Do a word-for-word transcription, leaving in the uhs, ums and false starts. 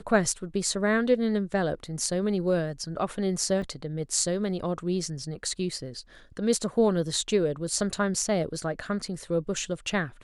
request would be surrounded and enveloped in so many words and often inserted amid so many odd reasons and excuses that Mister Horner the steward would sometimes say it was like hunting through a bushel of chaff